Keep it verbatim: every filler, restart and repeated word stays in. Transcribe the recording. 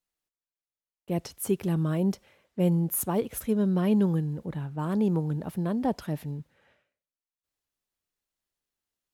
Gerd Ziegler meint, wenn zwei extreme Meinungen oder Wahrnehmungen aufeinandertreffen,